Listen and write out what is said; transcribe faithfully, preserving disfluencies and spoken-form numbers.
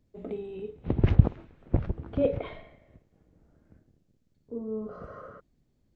இப்படி ஓகே